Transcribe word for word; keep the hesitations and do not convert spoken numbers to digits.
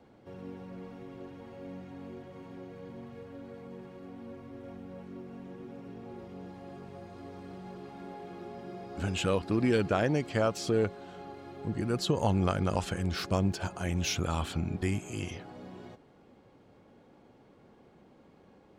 Wünsche auch du dir deine Kerze und geh dazu online auf entspannt einschlafen punkt de.